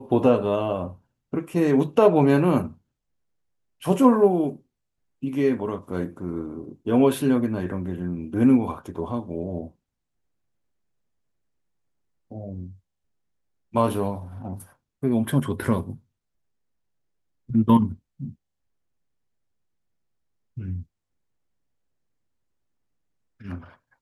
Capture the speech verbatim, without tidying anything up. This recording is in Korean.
보다가 그렇게 웃다 보면은 저절로 이게 뭐랄까, 그 영어 실력이나 이런 게 좀 느는 것 같기도 하고. 어, 맞아. 어, 그게 엄청 좋더라고. 넌, 음, 음.